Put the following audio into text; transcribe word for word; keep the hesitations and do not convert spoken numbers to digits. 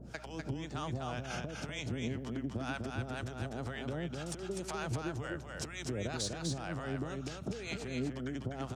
Three, top five, three, three, five, five, five, thirty-five, five, where, three, three, five, three, three, five,